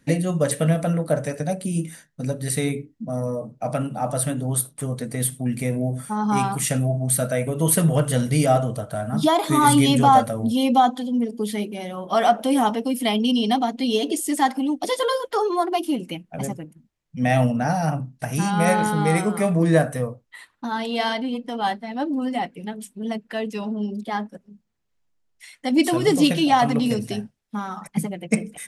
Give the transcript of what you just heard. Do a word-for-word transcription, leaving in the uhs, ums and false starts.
पहले जो बचपन में अपन लोग करते थे ना कि मतलब जैसे अ, अपन आपस में दोस्त जो होते थे स्कूल के, वो हाँ एक हाँ। क्वेश्चन वो पूछता था एक को, तो उससे बहुत जल्दी याद होता था ना। यार हाँ, क्विज गेम ये जो होता बात था वो। ये बात तो तुम बिल्कुल सही कह रहे हो। और अब तो यहाँ पे कोई फ्रेंड ही नहीं है ना, बात तो ये है किसके साथ खेलूं। अच्छा चलो तुम और मैं खेलते हैं, अरे ऐसा करते हैं। मैं हूं ना भाई, मैं मेरे को क्यों हाँ भूल जाते हो? हाँ यार, ये तो बात है, मैं भूल जाती हूँ ना, लगकर जो हूँ क्या करूँ। तभी तो मुझे चलो तो जीके फिर याद अपन लोग नहीं खेलते होती। हैं। हाँ ऐसा करते खेलते हैं।